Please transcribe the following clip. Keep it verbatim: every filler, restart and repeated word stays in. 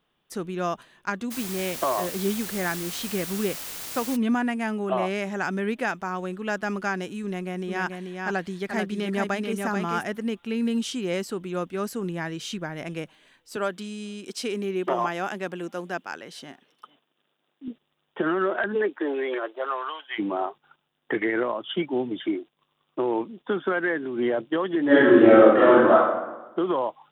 ဆိုပြီးတော့ အာ တူ ပီ နဲ့ အရေးယူခဲ့တာမျိုးရှိခဲ့ဘူးတဲ့ဆိုအခုမြန်မာနိုင်ငံကိုလည်းဟဲ့လားအမေရိကန်အပါအဝင်ကုလသမဂ္ဂနဲ့ E U နိုင်ငံတွေကဟဲ့လားဒီရခိုင်ပြည်နယ်မြောက်ပိုင်းကိစ္စမှာ ethnic cleansing ရှိတယ်ဆိုပြီးတော့ပြောဆိုနေရတယ်ရှိပါတယ်အငယ်ဆိုတော့ဒီအခြေအနေတွေပေါ်မှာရောအငယ်ဘယ်လိုသုံးသပ်ပါလဲရှင်ကျွန်တော်တို့ ethnic cleansing ကကျွန်တော်တို့ဒီမှာတကယ်တော့ရှိကိုမရှိဟိုသွဆွဲတဲ့လူတွေကပြောကျင်တဲ့လူတွေတော့သို့တော့